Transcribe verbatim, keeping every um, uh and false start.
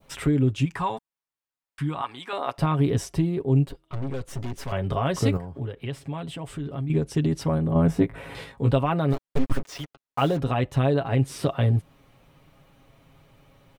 Trilogy kaufen für Amiga, Atari S T und Amiga C D zweiunddreißig genau. oder erstmalig auch für Amiga C D zweiunddreißig. Und da waren dann im Prinzip alle drei Teile eins zu eins